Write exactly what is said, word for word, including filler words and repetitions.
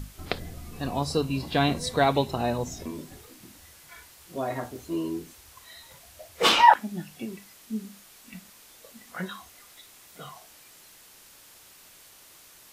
And also these giant Scrabble tiles. Why I have the scenes. No, dude. Or no.